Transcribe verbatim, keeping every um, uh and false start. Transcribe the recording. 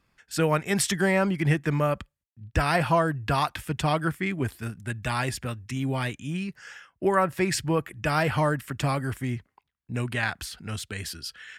So on Instagram, you can hit them up, diehard dot photography with the, the die spelled D Y E, or on Facebook, diehard photography, no gaps, no spaces.